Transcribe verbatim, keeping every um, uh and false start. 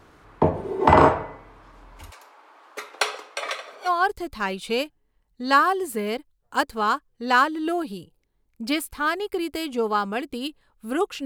તેનો અર્થ થાય છે લાલ ઝેર અથવા લાલ લોહી, જે સ્થાનિક રીતે જોવા મળતી વૃક્ષ